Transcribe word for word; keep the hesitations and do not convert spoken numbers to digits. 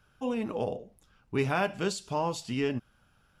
All in all, we had this past year